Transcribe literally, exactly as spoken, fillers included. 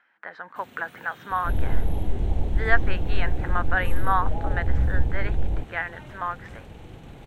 som kopplas till hans mage. Via P G kan man föra in mat och medicin direkt till Garanets magsäck.